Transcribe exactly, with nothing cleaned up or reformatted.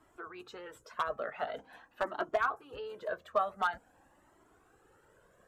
reaches toddlerhood. From about the age of twelve months